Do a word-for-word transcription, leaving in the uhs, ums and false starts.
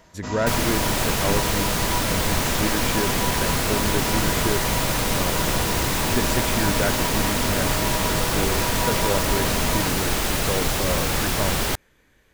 He's a graduate in technology and leadership and transformative leadership. Um, spent six years active duty in the United States Marine Corps, special operations leader with Gulf uh, Recon